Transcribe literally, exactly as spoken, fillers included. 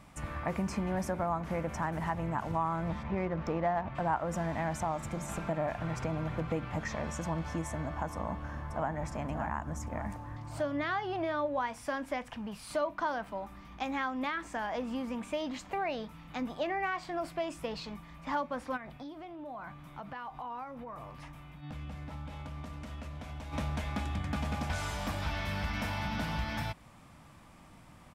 Our continuous over a long period of time and having that long period of data about ozone and aerosols gives us a better understanding of the big picture. This is one piece in the puzzle of understanding our atmosphere. So now you know why sunsets can be so colorful and how NASA is using SAGE three and the International Space Station to help us learn even more about our world.